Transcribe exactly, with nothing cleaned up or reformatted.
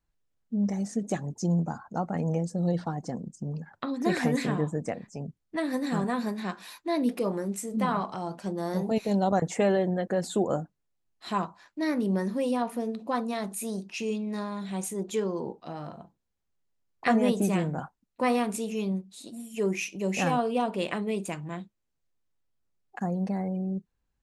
应该是奖金吧，老板应该是会发奖金的。哦，那最开很心就是好，奖金。那很好，嗯那很好。那你给我们知道，嗯，呃，可能我会跟老板确认那个数额。好，那你们会要分冠亚季军呢，还是就呃安冠亚慰奖？季军吧。冠亚季军有需有需啊要要给安慰奖吗？啊，应该